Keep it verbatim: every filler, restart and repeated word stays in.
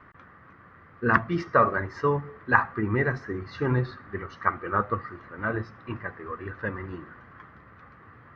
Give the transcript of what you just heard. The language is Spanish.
La pista organizó las primeras ediciones de los campeonatos regionales en categoría femenina.